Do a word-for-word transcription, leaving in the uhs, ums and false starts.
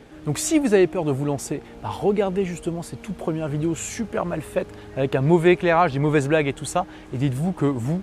Donc si vous avez peur de vous lancer, bah regardez justement ces toutes premières vidéos super mal faites avec un mauvais éclairage, des mauvaises blagues et tout ça. Et dites-vous que vous,